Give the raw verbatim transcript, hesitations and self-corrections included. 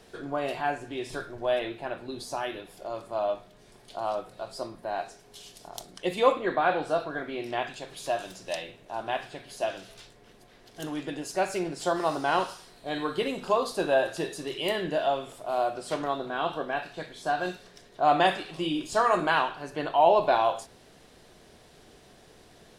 certain way, it has to be a certain way, we kind of lose sight of of, uh, of, of some of that. Um, if you open your Bibles up, we're going to be in Matthew chapter seven today. Uh, Matthew chapter seven. And we've been discussing the Sermon on the Mount, and we're getting close to the to, to the end of uh, the Sermon on the Mount. We're in Matthew chapter seven. Uh, Matthew, the Sermon on the Mount has been all about